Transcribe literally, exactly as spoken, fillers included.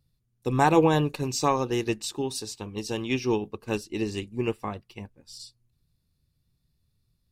The Matawan Consolidated School System is unusual because it is a unified campus.